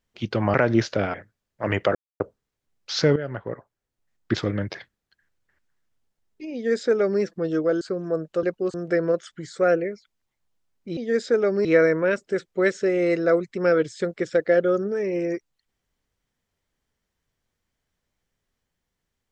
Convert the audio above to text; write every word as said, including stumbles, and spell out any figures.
poquito más realista a mi parecer. Se vea mejor visualmente. Y yo hice lo mismo, yo igual hice un montón de, pus- de mods visuales. Y yo hice lo mismo. Y además después eh, la última versión que sacaron, eh,